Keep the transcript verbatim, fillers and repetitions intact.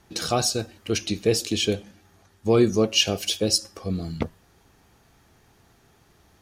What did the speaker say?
Trasse durch die westliche Woiwodschaft Westpommern.